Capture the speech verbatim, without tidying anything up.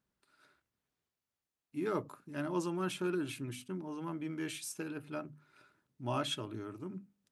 Yok. Yani o zaman şöyle düşünmüştüm. O zaman bin beş yüz T L falan maaş alıyordum.